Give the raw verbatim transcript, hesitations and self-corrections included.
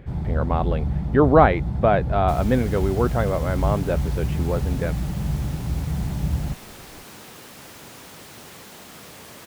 or modeling. You're right, but uh, a minute ago we were talking about my mom's episode. She was in Denver.